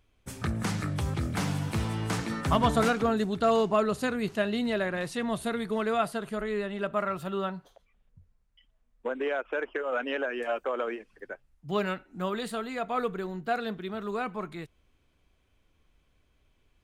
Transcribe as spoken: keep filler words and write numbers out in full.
Vamos a hablar con el diputado Pablo Servi, está en línea, le agradecemos. Servi, ¿cómo le va? Sergio Rey y Daniela Parra lo saludan. Buen día, Sergio, Daniela y a toda la audiencia. ¿Qué tal? Bueno, nobleza obliga, Pablo, preguntarle en primer lugar porque